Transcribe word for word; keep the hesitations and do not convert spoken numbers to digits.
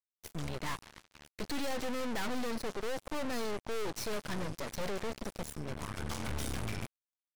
있습니다. 빅토리아주는 나흘 연속으로 코로나십구 지역 감염자 제로를 기록했습니다.